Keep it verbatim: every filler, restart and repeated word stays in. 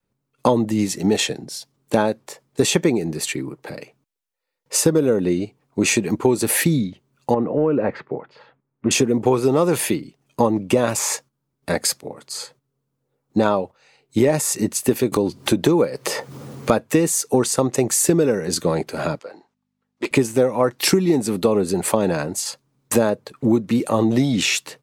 on these emissions that the shipping industry would pay. Similarly, we should impose a fee on oil exports. We should impose another fee on gas exports. Now, yes, it's difficult to do it, but this or something similar is going to happen because there are trillions of dollars in finance that would be unleashed